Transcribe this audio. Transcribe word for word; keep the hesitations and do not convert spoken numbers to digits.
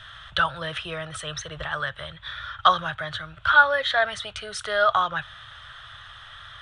don't live here in the same city that I live in. All of my friends from college that I may speak to still, all of my